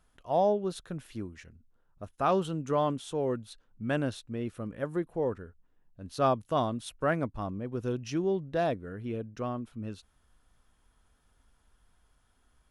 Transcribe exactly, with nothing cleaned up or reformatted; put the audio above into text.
All was confusion. A thousand drawn swords menaced me from every quarter, and Sabthon sprang upon me with a jeweled dagger he had drawn from his